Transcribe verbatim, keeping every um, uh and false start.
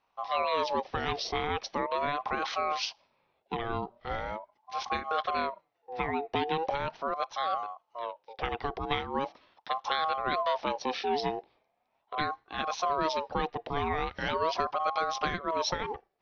Always with five, six, thirty-eight pressures. You know, uh, just need making a very big impact for the team. You know, kind of couple that with containing ring defense issues. And, you know, Addison isn't quite the player. I was hoping that they stay with us in.